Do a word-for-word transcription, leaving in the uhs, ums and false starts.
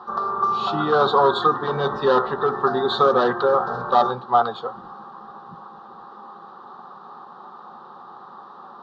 She has also been a theatrical producer, writer, and talent manager.